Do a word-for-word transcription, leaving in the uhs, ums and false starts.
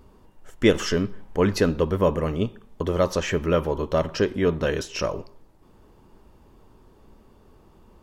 W pierwszym policjant dobywa broni, odwraca się w lewo do tarczy i oddaje strzał.